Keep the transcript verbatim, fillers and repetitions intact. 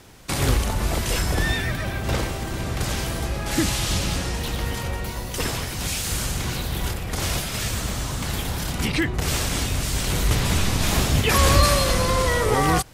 行く。